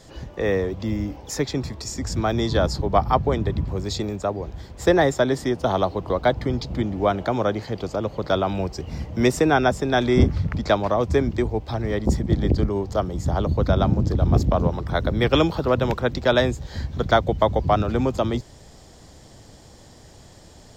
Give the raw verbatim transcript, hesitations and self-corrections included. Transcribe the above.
eh di section fifty-six managers ho ba appointa di positioning tsa bona. Sena e sale se etsahala go tloa ka twenty twenty-one ka mora dikgetho tsa lekgotla la motse, mme sena na sena le ditlamorao tse mpe ho phano ya ditshebeletso le ho tsamaisa ha lekgotla la motse la masepala wa Moqhaka. Mme re le mokgatlo wa Democratic Alliance re tla kopa kopano le motsamaisi